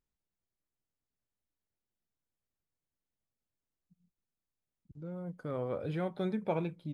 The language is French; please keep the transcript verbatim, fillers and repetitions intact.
D'accord. J'ai entendu parler qu'il